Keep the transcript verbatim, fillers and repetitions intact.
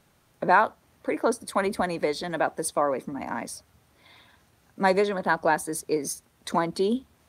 about pretty close to twenty twenty vision, about this far away from my eyes. My vision without glasses is twenty